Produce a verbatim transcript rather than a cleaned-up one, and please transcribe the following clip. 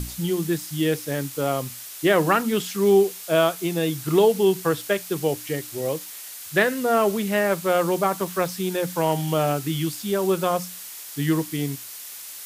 new this year, and um, yeah, run you through uh, in a global perspective of Jack World. Then uh, we have uh, Roberto Frassine from uh, the U C L with us, the European